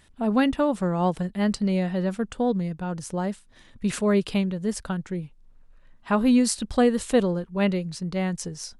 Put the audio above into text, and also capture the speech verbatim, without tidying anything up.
I went over all that Antonia had ever told me about his life before he came to this country, how he used to play the fiddle at weddings and dances,